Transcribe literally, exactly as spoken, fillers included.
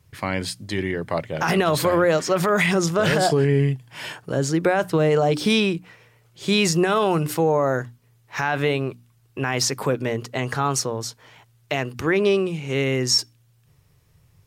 finds due to your podcast. I know, for real. So for reals, but Leslie. Leslie Brathwaite, like he he's known for having nice equipment and consoles and bringing his